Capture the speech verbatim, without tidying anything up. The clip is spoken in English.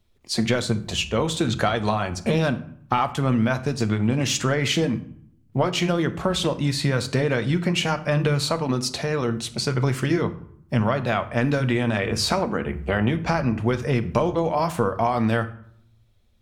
suggested dosage guidelines, and optimum methods of administration. Once you know your personal E C S data, you can shop Endo supplements tailored specifically for you. And right now, EndoDNA is celebrating their new patent with a BOGO offer on their